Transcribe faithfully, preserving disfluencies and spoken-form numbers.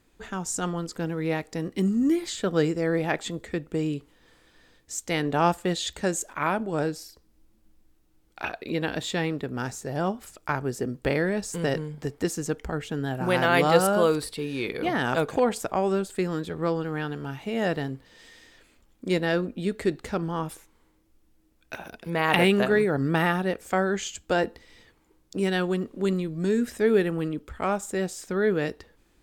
how someone's going to react. And initially their reaction could be standoffish, because I was, uh, you know, ashamed of myself. I was embarrassed mm-hmm. that, that this is a person that when I When I disclosed to you. Yeah, of okay. course, all those feelings are rolling around in my head. And, you know, you could come off uh, mad angry or mad at first. But, you know, when, when you move through it and when you process through it,